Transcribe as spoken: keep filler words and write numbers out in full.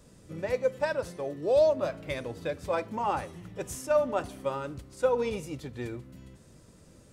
Mega pedestal walnut candlesticks like mine. It's so much fun, so easy to do.